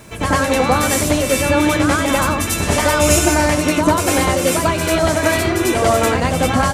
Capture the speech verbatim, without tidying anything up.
Time you wanna speak to someone you might know. Now we can learn to be talking about it just like real friends. Or like a